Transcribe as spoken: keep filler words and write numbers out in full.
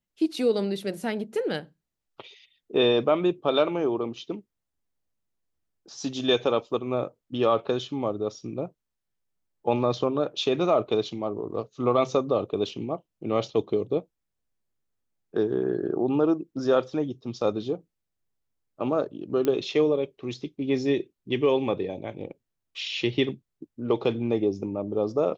Hiç yolum düşmedi. Sen gittin mi? Ee, ben bir Palermo'ya uğramıştım. Sicilya taraflarına bir arkadaşım vardı aslında. Ondan sonra şeyde de arkadaşım var burada. Floransa'da da arkadaşım var. Üniversite okuyordu. Ee, onların ziyaretine gittim sadece. Ama böyle şey olarak turistik bir gezi gibi olmadı yani. Hani şehir lokalinde gezdim ben biraz da.